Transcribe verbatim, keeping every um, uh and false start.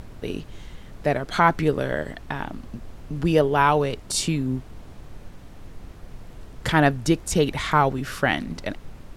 that are popular, um, we allow it to kind of dictate how we friend. And